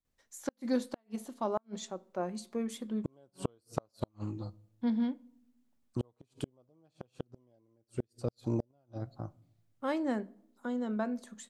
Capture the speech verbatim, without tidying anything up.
Statü göstergesi falanmış hatta. Hiç böyle bir şey duydum. Metro istasyonunda. Hı hı. Yok, hiç duymadım ve şaşırdım yani, metro istasyonunda ne alaka? Aynen. Aynen ben de çok